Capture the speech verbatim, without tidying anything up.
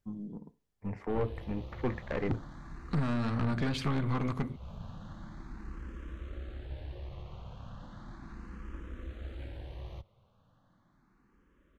من فوق من طفولتي تقريبا. آه انا كلاش رويال برضه كنت.